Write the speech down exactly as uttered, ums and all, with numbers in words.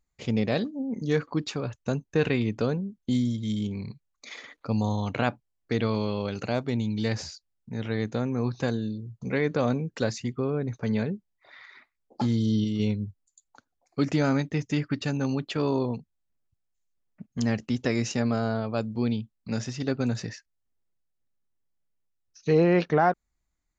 General, yo escucho bastante reggaetón y como rap, pero el rap en inglés. El reggaetón, me gusta el reggaetón clásico en español. Y últimamente estoy escuchando mucho un artista que se llama Bad Bunny. No sé si lo conoces. Sí, claro.